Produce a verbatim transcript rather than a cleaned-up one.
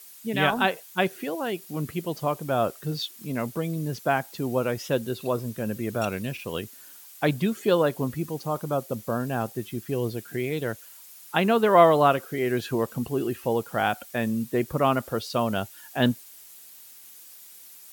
You know? Yeah, I, I feel like when people talk about, because, you know, bringing this back to what I said this wasn't going to be about initially, I do feel like when people talk about the burnout that you feel as a creator, I know there are a lot of creators who are completely full of crap and they put on a persona and